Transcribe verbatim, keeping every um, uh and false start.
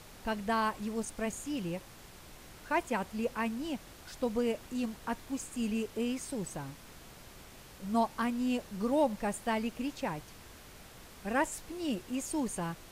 Когда его спросили, хотят ли они, чтобы им отпустили Иисуса, но они громко стали кричать: «Распни Иисуса,